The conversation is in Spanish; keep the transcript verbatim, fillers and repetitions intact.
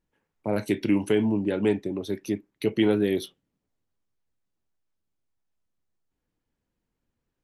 para que triunfen mundialmente. No sé qué, qué opinas de eso.